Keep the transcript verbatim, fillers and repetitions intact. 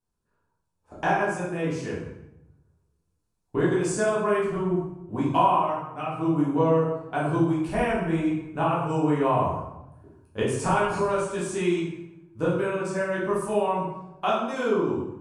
As a nation, we're going to celebrate who we are, not who we were, and who we can be, not who we are. It's time for us to see the military perform a new